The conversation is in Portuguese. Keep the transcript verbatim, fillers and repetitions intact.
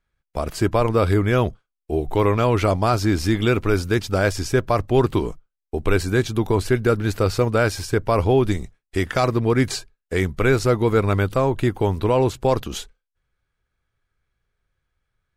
Participaram da reunião o coronel Jamase Ziegler, presidente da S C Par Porto, o presidente do Conselho de Administração da S C Par Holding, Ricardo Moritz, empresa governamental que controla os portos,